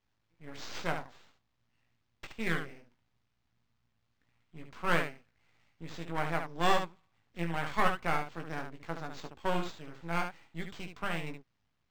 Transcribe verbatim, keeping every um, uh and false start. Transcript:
yourself. Period. You pray. You say, do I have love in my heart, God, for them because I'm supposed to? If not, you keep praying